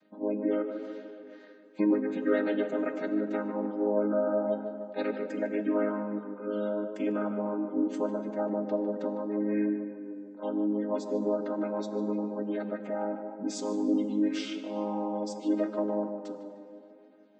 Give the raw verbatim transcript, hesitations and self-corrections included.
Figyelem egyetemre kerültem angol, eredetileg egy olyan témában, informatikában tanultam, ami, ami azt gondoltam, meg azt gondolom, hogy érdekel, viszont mégis az évek alatt